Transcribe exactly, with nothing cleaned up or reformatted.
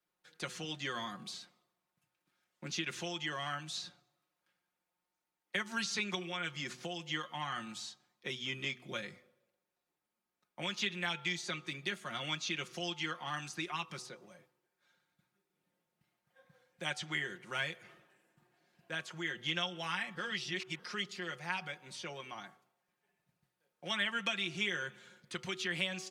to fold your arms. I want you to fold your arms. Every single one of you, fold your arms a unique way. I want you to now do something different. I want you to fold your arms the opposite way. That's weird, right? That's weird. You know why? You're just a creature of habit, and so am I. I want everybody here to put your hands